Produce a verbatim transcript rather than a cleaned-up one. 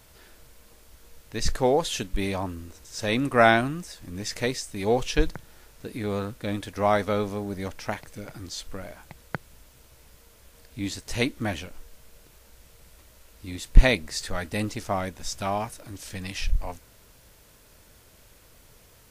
This course should be on the same ground, in this case the orchard, that you are going to drive over with your tractor and sprayer. Use a tape measure. Use pegs to identify the start and finish of